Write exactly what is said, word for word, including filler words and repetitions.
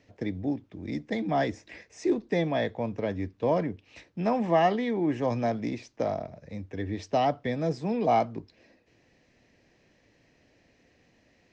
tributo. E tem mais. Se o tema é contraditório, não vale o jornalista entrevistar apenas um lado.